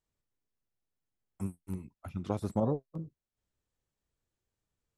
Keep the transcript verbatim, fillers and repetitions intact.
عشان تروح تتمرن.